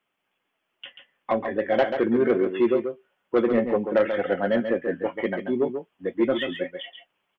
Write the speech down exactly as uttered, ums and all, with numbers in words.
Aunque de carácter muy reducido, pueden encontrarse remanentes del bosque nativo de pinos silvestres.